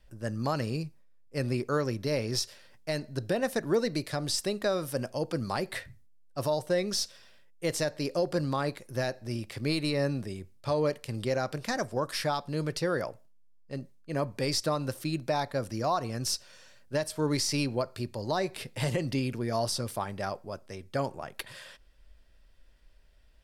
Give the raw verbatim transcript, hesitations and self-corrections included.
than money in the early days. And the benefit really becomes, think of an open mic of all things. It's at the open mic that the comedian, the poet can get up and kind of workshop new material. And, you know, based on the feedback of the audience, that's where we see what people like. And indeed, we also find out what they don't like.